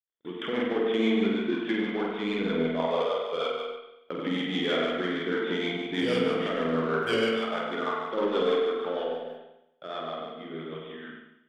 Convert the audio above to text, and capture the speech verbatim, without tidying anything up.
with twenty fourteen, the, the two fourteen, and then we call it the, the B D uh, three thirteen. These, yep. I'm trying to remember. Yeah. Uh, you know, I'm so really like the call, uh, even though you're